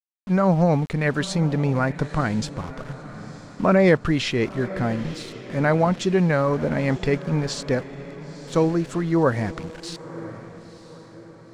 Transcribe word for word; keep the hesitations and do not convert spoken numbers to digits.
No home can ever seem to me like the Pines, Papa. But I appreciate your kindness, and I want you to know that I am taking this step solely for your happiness.